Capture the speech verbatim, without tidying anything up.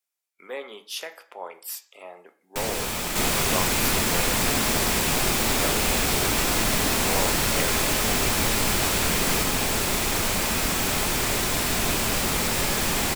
many checkpoints and roads.